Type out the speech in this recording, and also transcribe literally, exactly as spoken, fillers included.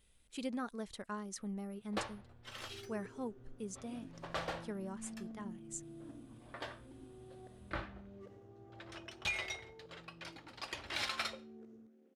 She did not lift her eyes when Mary entered. Where hope is dead, curiosity dies.